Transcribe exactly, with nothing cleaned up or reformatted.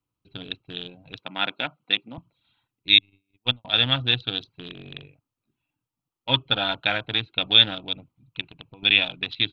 este, este- esta marca, Tecno. Y bueno, además de eso, este, otra característica buena, bueno, que, que te podría decir